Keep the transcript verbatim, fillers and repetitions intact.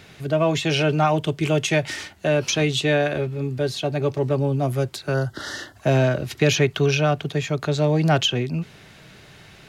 Wydawało się, że na autopilocie przejdzie bez żadnego problemu nawet w pierwszej turze, a tutaj się okazało inaczej.